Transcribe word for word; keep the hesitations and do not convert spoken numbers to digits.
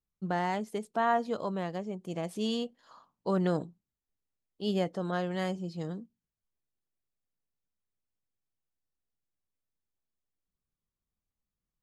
va a este espacio o me haga sentir así o no. Y ya tomar una decisión.